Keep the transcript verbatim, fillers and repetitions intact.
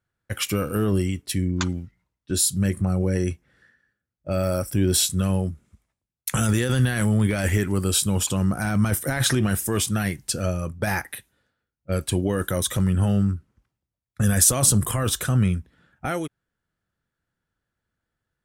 extra early to just make my way uh, through the snow. Uh, the other night when we got hit with a snowstorm, uh, my actually my first night uh, back uh, to work, I was coming home and I saw some cars coming. I always